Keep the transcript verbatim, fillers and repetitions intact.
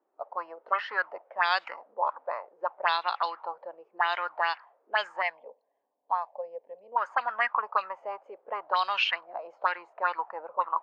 koji je utrošio dekade borbe za prava autohtonih naroda na zemlju, a koji je preminuo samo nekoliko mjeseci pre donošenja istorijske odluke Vrhovnog